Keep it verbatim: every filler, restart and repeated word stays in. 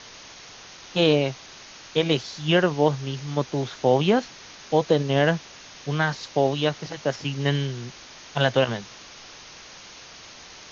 que elegir vos mismo tus fobias o tener unas fobias que se te asignen aleatoriamente.